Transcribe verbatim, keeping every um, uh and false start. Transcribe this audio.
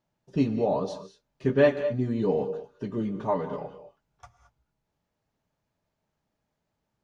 The theme was "Quebec, New York: The Green Corridor".